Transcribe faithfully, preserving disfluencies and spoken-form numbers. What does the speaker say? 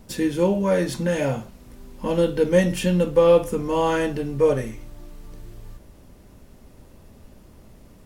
is always now, on a dimension above the mind and body.